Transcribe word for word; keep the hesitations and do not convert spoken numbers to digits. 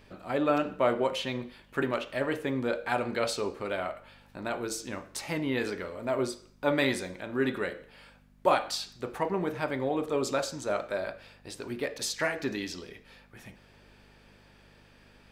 I learned by watching pretty much everything that Adam Gussow put out, and that was, you know, ten years ago, and that was amazing and really great. But the problem with having all of those lessons out there is that we get distracted easily. We think,